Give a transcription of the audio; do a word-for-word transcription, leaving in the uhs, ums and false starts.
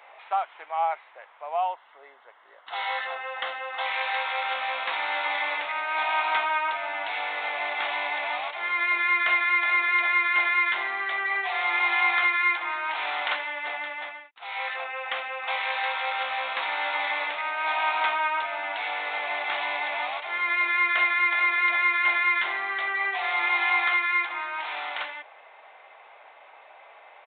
Sāksim ārstēt pa valsts līdzekļiem.